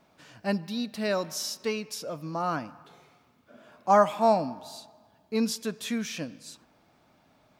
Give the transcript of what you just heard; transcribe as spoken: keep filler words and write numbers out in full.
and detailed states of mind, our homes, institutions,